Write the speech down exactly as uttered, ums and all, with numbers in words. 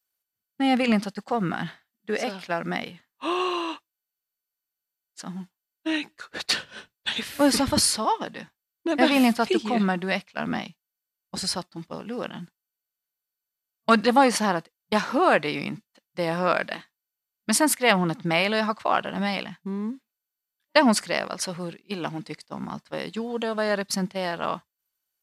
Nej, jag vill inte att du kommer. Du så. Äcklar mig. Oh! Sa hon. Nej, gud. Nej, och jag sa, vad sa du? Nej, jag vill inte att du kommer, du äcklar mig. Och så satt hon på luren. Och det var ju så här att jag hörde ju inte det jag hörde. Men sen skrev hon ett mejl och jag har kvar det där mejlet. Mm. Där hon skrev alltså hur illa hon tyckte om allt vad jag gjorde och vad jag representerade. Och